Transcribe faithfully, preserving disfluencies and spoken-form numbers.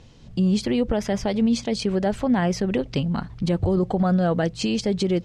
e instruir o processo administrativo da FUNAI sobre o tema. De acordo com Manuel Batista, diretor